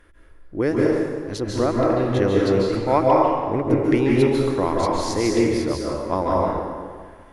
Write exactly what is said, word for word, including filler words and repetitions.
with as abrupt an agility, caught one of the beams of the cross and saved himself from falling.